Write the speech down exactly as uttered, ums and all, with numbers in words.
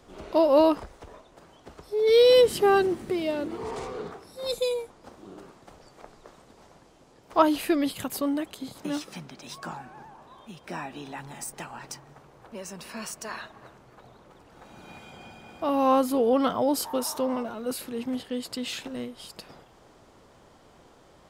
Oh oh. Ich höre einen Bären. Oh, ich fühle mich gerade so nackig. Ne? Ich finde dich, Gorm. Egal wie lange es dauert. Wir sind fast da. Oh, so ohne Ausrüstung und alles fühle ich mich richtig schlecht.